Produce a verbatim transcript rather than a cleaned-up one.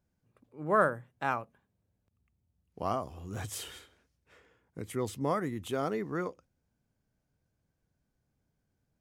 Were out. Wow, that's that's real smart of you, Johnny. Real.